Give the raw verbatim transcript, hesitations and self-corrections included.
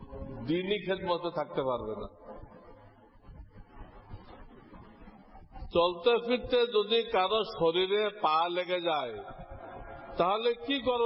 দ্বীনি খেদমতে থাকতে পারবে না। চলতে ফিরতে যদি কারো শরীরে পা লেগে যায় তাহলে কি করো?